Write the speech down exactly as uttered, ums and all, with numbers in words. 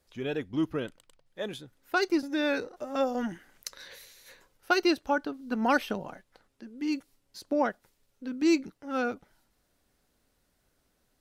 Genetic blueprint. Anderson. Fight is the um. Fight is part of the martial art, the big sport, the big uh.